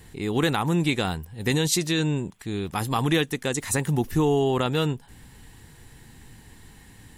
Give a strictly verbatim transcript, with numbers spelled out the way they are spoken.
이 올해 남은 기간, 내년 시즌 그 마무리할 때까지 가장 큰 목표라면